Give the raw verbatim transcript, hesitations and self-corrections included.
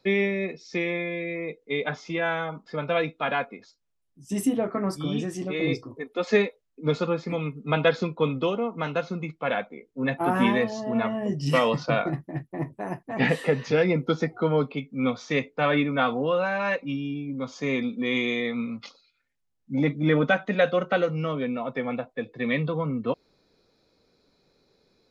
se, se eh, hacía, se mandaba disparates. Sí, sí, lo conozco, y, ese sí lo eh, conozco. Entonces, nosotros decimos mandarse un condoro, mandarse un disparate, una estupidez, ah, una babosa. ¿Cachai? Entonces, como que, no sé, estaba ahí en una boda y, no sé, le, le, le botaste la torta a los novios, no, te mandaste el tremendo condoro.